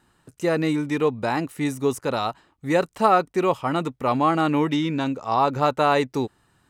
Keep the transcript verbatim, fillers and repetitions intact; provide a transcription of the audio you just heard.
ಪತ್ತೆನೇ ಇಲ್ದಿರೋ ಬ್ಯಾಂಕ್ ಫೀಸ್ಗೋಸ್ಕರ ವ್ಯರ್ಥ ಆಗ್ತಿರೋ ಹಣದ್ ಪ್ರಮಾಣ ನೋಡಿ ನಂಗ್ ಆಘಾತ ಆಯ್ತು.